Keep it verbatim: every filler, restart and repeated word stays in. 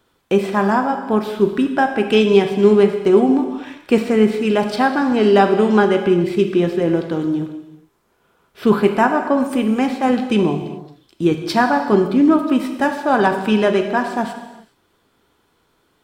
Exhalaba por su pipa pequeñas nubes de humo que se deshilachaban en la bruma de principios del otoño. Sujetaba con firmeza el timón y echaba continuos vistazos a la fila de casas